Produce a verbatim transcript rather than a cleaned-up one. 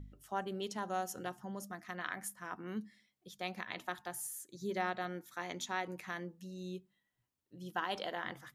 vor dem Metaverse und davor muss man keine Angst haben. Ich denke einfach, dass jeder dann frei entscheiden kann, wie, wie weit er da einfach